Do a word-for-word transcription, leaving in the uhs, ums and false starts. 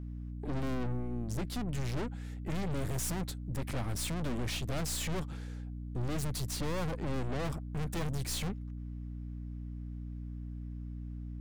les équipes du jeu et les récentes déclarations de Yoshida sur les outils tiers et leur interdiction.